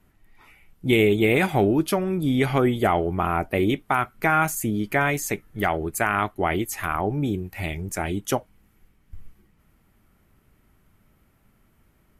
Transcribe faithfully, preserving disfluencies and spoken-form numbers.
爺爺好鍾意去油麻地百家士街食油炸鬼炒麵艇仔粥